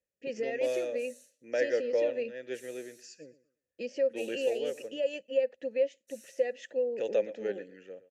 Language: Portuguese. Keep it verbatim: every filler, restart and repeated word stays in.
Fizeram, isso eu vi. Megacon em dois mil e vinte e cinco. Isso eu vi. E, e, e, e é que tu vês, tu percebes que o... Que ele está muito o, velhinho já.